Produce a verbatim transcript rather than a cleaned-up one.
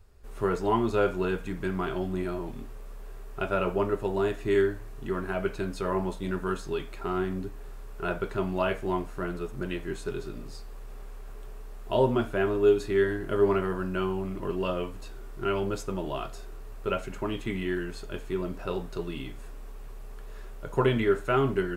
For as long as I've lived, you've been my only home. I've had a wonderful life here. Your inhabitants are almost universally kind, and I've become lifelong friends with many of your citizens. All of my family lives here, everyone I've ever known or loved, and I will miss them a lot. But after twenty-two years, I feel impelled to leave. According to your founders,